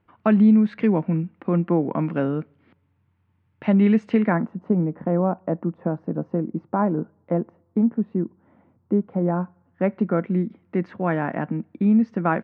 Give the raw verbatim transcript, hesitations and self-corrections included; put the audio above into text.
og lige nu skriver hun på en bog om vrede. Pernilles tilgang til tingene kræver, at du tør sætte dig selv i spejlet, alt inklusiv. Det kan jeg rigtig godt lide. Det tror jeg er den eneste vej